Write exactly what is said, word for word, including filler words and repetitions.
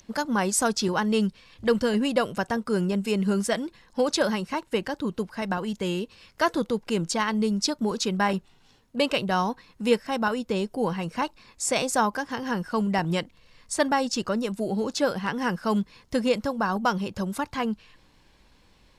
các máy soi chiếu an ninh, đồng thời huy động và tăng cường nhân viên hướng dẫn, hỗ trợ hành khách về các thủ tục khai báo y tế, các thủ tục kiểm tra an ninh trước mỗi chuyến bay. Bên cạnh đó, việc khai báo y tế của hành khách sẽ do các hãng hàng không đảm nhận. Sân bay chỉ có nhiệm vụ hỗ trợ hãng hàng không thực hiện thông báo bằng hệ thống phát thanh